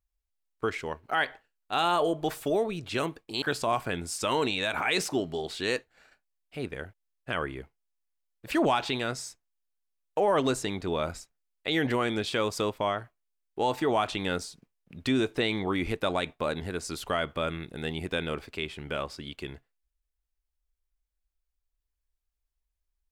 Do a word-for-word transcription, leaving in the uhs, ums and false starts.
For sure. All right. Uh, well, before we jump in Microsoft and Sony, that high school bullshit. Hey there. How are you? If you're watching us or listening to us and you're enjoying the show so far, well, if you're watching us, do the thing where you hit that like button, hit the subscribe button, and then you hit that notification bell so you can